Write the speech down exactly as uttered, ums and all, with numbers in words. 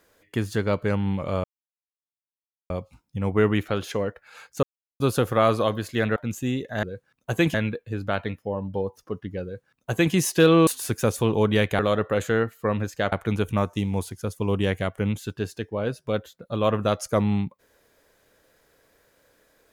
किस जगह पे हम you know where we fell short. So, so Sarfaraz obviously under captaincy, and I think and his batting form both put together. I think he's still successful O D I captain. A lot of pressure from his captains, if not the most successful O D I captain statistic wise, but a lot of that's come